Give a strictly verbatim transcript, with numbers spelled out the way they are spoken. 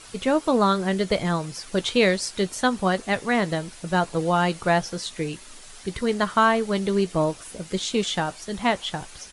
He drove along under the elms, which here stood somewhat at random about the wide grassless street, between the high windowy bulks of the shoe shops and hat shops.